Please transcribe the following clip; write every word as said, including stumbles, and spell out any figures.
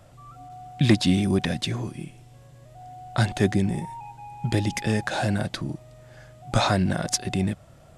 ልጄ ወዳጄ ሆይ አንተ ግን በሊቀ ካህናቱ በሐና ጸዴ